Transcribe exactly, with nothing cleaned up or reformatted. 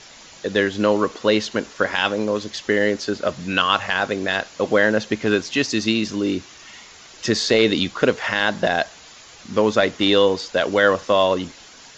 there's no replacement for having those experiences of not having that awareness, because it's just as easily to say that you could have had that, those ideals, that wherewithal, you,